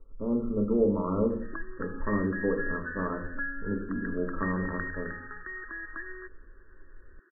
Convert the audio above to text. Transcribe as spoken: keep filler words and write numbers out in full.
On from the door mild, there's Pine's voice outside, and his beautiful calm accent.